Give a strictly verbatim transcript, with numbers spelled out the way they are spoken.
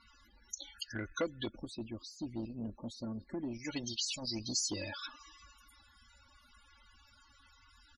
Le code de procédure civile ne concerne que les juridictions judiciaires.